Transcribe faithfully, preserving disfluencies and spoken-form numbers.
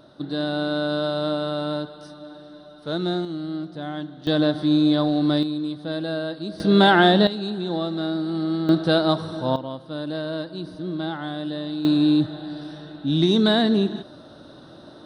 فمن تعجل في يومين فلا إثم عليه ومن تأخر فلا إثم عليه لمن